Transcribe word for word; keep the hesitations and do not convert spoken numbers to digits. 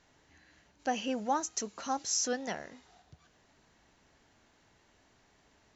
But he wants to come sooner.